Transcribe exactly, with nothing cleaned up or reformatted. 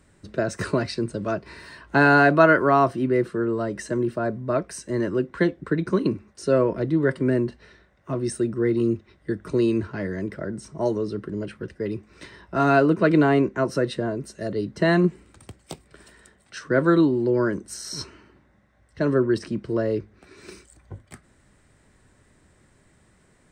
Past collections I bought. Uh, I bought it raw off eBay for like seventy-five bucks, and it looked pre pretty clean. So I do recommend, obviously, grading your clean higher end cards. All those are pretty much worth grading. Uh, it looked like a nine. Outside shots at a ten. Trevor Lawrence. Kind of a risky play.